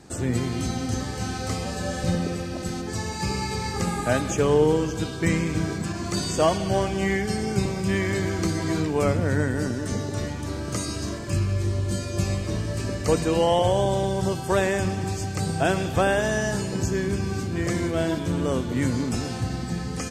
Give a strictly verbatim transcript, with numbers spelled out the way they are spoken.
And chose to be someone you knew you were. But to all the friends and fans who knew and loved you,